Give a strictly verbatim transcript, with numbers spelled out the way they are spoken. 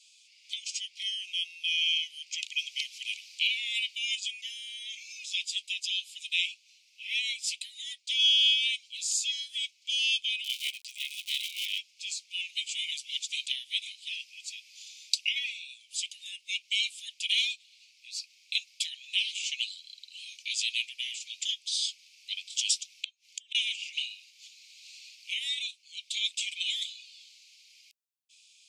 Post trip here, and then uh, we're jumping in the boat for dinner. Alrighty, boys and girls, that's it. That's all for the day. Hey, secret word time! Yes, sirree, Bob. I know I waited to the end of the video. I just wanted to make sure you guys watch the entire video. Yeah, that's it. Okay, secret word would be for today is international, as in international troops, but it's just international. Alrighty, I'll talk to you tomorrow.